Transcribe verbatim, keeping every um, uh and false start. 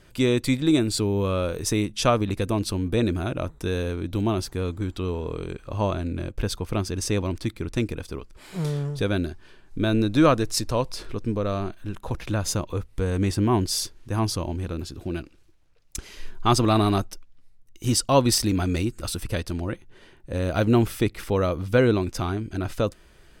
Och tydligen så säger Xavi likadant som Benim här, att domarna ska gå ut och ha en presskonferens eller säga vad de tycker och tänker efteråt. Mm. Så jag vet inte. Men du hade ett citat, låt mig bara kort läsa upp Mason Mounts, det han sa om hela den här situationen. Han sa bland annat: He's obviously my mate, alltså Fikayo Tomori. Uh, I've known Fick for a very long time and I felt